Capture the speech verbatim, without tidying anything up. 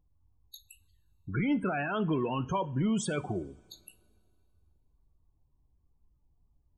Green triangle on top blue circle.